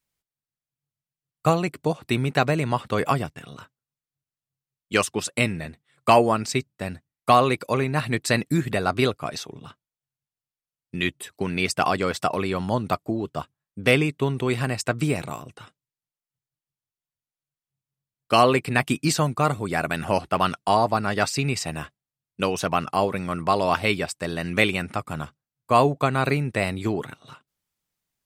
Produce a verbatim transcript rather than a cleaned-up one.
Kallik pohti, mitä veli mahtoi ajatella. Joskus ennen, kauan sitten, Kallik oli nähnyt sen yhdellä vilkaisulla. Nyt, kun niistä ajoista oli jo monta kuuta, veli tuntui hänestä vieraalta. Kallik näki ison karhujärven hohtavan aavana ja sinisenä, nousevan auringon valoa heijastellen veljen takana, kaukana rinteen juurella.